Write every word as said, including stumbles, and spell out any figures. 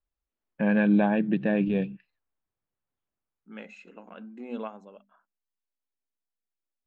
انا اللاعب بتاعي جاي. ماشي، لح- اديني لحظة بقى.